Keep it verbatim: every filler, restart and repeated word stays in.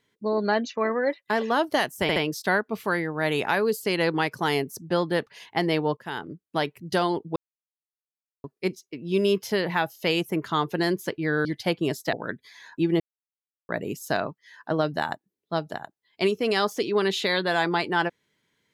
little nudge forward. I love that saying, start before you're ready. I always say to my clients, build it and they will come. Like, don't wait. It's, you need to have faith and confidence that you're, you're taking a step forward, even if you're ready. So I love that. Love that. Anything else that you want to share that I might not have